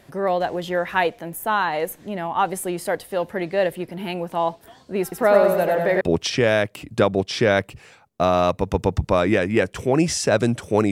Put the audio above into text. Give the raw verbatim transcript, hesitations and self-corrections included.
girl that was your height and size, you know, obviously you start to feel pretty good if you can hang with all these pros that are bigger. Double check, double check. Uh, bu- bu- bu- bu- bu- yeah, yeah, twenty-seven twenty.